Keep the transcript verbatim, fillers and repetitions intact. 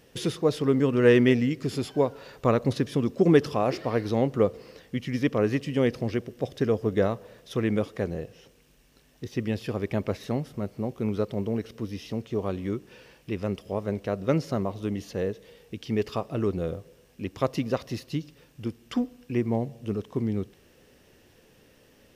Que ce soit sur le mur de la M L I, que ce soit par la conception de courts-métrages, par exemple, utilisés par les étudiants étrangers pour porter leur regard sur les mœurs canaises. Et c'est bien sûr avec impatience maintenant que nous attendons l'exposition qui aura lieu les vingt-trois, vingt-quatre, vingt-cinq mars deux mille seize et qui mettra à l'honneur les pratiques artistiques de tous les membres de notre communauté.